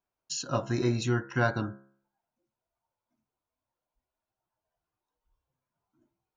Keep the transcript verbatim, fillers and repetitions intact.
of the Azure Dragon.